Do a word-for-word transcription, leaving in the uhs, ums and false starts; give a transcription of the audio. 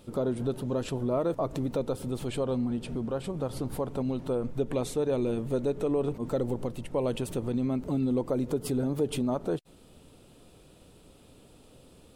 care județul Brașov le are. Activitatea se desfășoară în municipiul Brașov, dar sunt foarte multe deplasări ale vedetelor care vor participa la acest eveniment în localitățile învecinate.